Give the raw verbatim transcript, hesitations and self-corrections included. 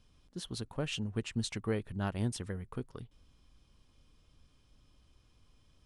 This was a question which Mister Gray could not answer very quickly.